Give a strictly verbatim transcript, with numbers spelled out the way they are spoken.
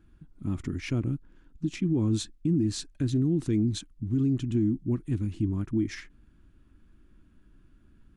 after a shudder, that she was, in this as in all things, willing to do whatever he might wish.